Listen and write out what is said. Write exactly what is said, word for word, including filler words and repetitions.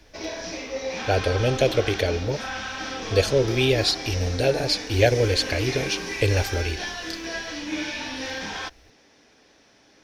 La tormenta tropical Bo dejó vías inundadas y árboles caídos en la Florida.